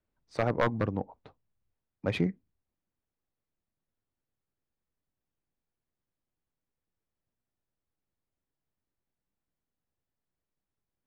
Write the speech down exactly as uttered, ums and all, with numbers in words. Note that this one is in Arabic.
صاحب اكبر نقط. ماشي.